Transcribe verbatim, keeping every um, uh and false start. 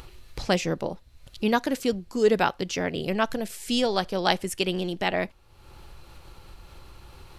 pleasurable. You're not going to feel good about the journey. You're not going to feel like your life is getting any better.